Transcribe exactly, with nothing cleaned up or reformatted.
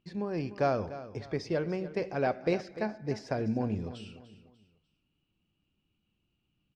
Turismo dedicado especialmente a la pesca de salmónidos.